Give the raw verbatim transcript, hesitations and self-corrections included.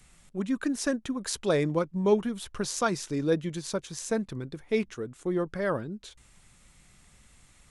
Would you consent to explain what motives precisely led you to such a sentiment of hatred for your parent?